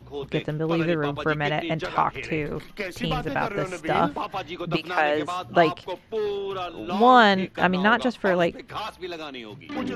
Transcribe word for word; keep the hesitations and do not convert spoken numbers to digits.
get them to leave the room for a minute and talk to teens about this stuff, because, like, one, I mean, not just for, like,